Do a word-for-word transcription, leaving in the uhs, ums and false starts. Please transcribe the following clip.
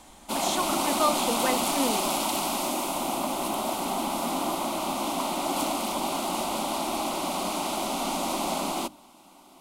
A shock of revulsion went through me.